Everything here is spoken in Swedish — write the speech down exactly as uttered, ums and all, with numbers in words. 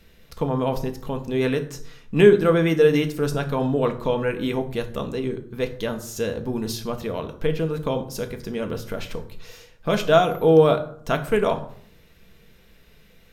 komma med avsnitt kontinuerligt. Nu drar vi vidare dit för att snacka om målkameror i Hockeyettan. Det är ju veckans bonusmaterial. Patreon dot com, sök efter Mjölnbergs Trash Talk. Hörs där och tack för idag.